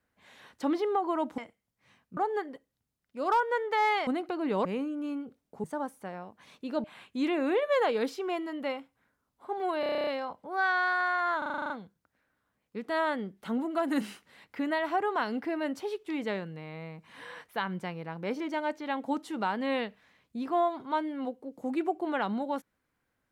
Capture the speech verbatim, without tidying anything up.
점심 먹으러 보... 열었는데 열었는데 보냉백을 열... 애인인 고 싸왔어요. 이거 일을 얼마나 열심히 했는데 허무해요. 우왕. 일단 당분간은 그날 하루만큼은 채식주의자였네. 쌈장이랑 매실장아찌랑 고추, 마늘 이것만 먹고 고기볶음을 안 먹었어.